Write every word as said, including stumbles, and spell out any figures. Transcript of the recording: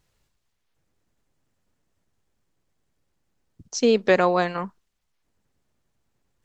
Sí, pero bueno.